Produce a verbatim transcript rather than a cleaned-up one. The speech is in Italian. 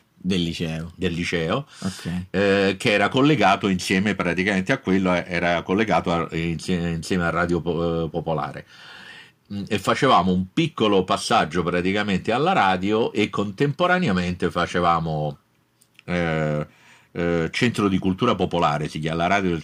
del liceo, del liceo okay. eh, che era collegato insieme praticamente a quello, era collegato a, insieme, insieme a Radio Popolare. E facevamo un piccolo passaggio praticamente alla radio e contemporaneamente facevamo eh, eh, Centro di Cultura Popolare, si chiama la radio del